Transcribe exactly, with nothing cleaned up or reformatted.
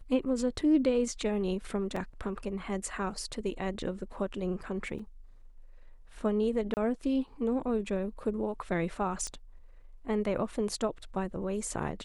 It was a two days' journey from Jack Pumpkinhead's house to the edge of the Quadling country, for neither Dorothy nor Ojo could walk very fast, and they often stopped by the wayside